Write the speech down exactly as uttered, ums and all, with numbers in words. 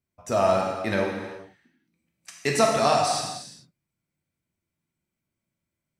uh, you know, it's up to us.